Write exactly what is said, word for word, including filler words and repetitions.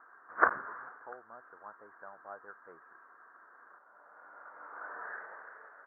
Told much of what they felt by their faces.